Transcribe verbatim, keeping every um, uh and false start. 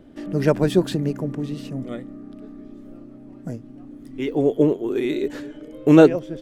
Donc j'ai l'impression que c'est mes compositions. Ouais. Oui. Et on, on, et on a... D'ailleurs, ce